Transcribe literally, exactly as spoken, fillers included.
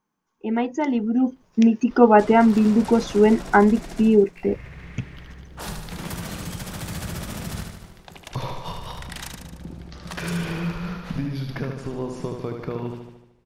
Emaitza liburu mitiko batean bilduko zuen handik bi urte. Die should cancel us off, I called.